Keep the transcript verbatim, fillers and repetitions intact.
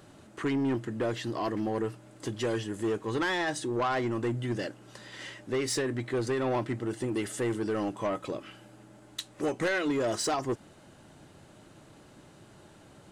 Premium Productions Automotive to judge their vehicles. And I asked why, you know, they do that. They said because they don't want people to think they favor their own car club. Well, apparently uh, Southwest